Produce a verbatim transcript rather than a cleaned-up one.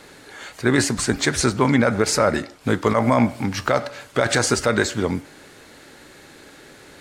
Trebuie să, să începi să-ți domini adversarii. Noi până acum am jucat pe această stare de spirit.